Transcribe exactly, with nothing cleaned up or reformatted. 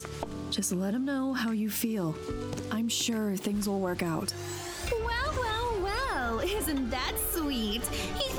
Just let him know how you feel. I'm sure things will work out. Well, well, well, isn't that sweet? He